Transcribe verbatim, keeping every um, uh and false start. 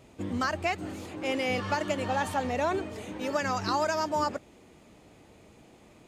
Market en el Parque Nicolás Salmerón. Y bueno, ahora vamos a